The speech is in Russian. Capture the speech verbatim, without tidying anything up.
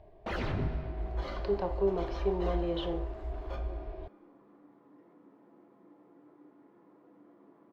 Кто такой Максим Малежин?